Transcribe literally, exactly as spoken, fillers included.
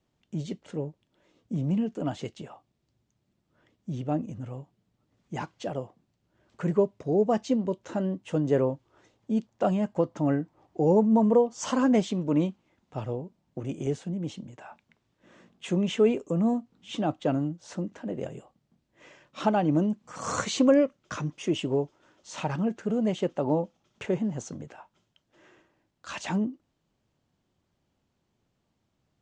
이집트로 이민을 떠나셨지요. 이방인으로, 약자로, 그리고 보호받지 못한 존재로 이 땅의 고통을 온몸으로 살아내신 분이 바로 우리 예수님이십니다. 중시의 어느 신학자는 성탄에 대하여 하나님은 크심을 감추시고 사랑을 드러내셨다고 표현했습니다. 가장